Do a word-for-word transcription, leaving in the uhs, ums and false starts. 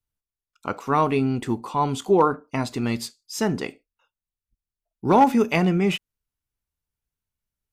According to ComScore estimates Sunday, raw fuel animation